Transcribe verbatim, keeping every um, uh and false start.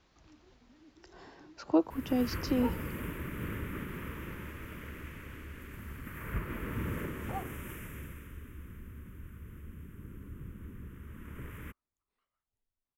Сколько у тебя детей?